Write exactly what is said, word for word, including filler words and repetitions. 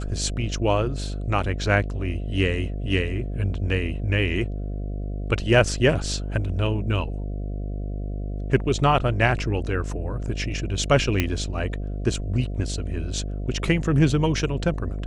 his speech was, not exactly yea, yea, and nay, nay, but yes, yes, and no, no. It was not unnatural, therefore, that she should especially dislike this weakness of his, which came from his emotional temperament.